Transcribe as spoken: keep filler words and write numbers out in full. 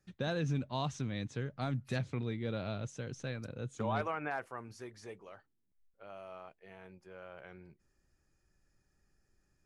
That is an awesome answer. I'm definitely gonna uh, start saying that. That's so amazing. I learned that from Zig Ziglar, uh, and uh, and